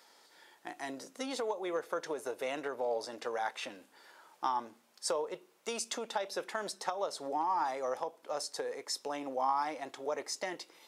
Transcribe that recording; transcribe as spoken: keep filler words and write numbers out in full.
And these are what we refer to as the van der Waals interaction. Um, so it, these two types of terms tell us why, or help us to explain why and to what extent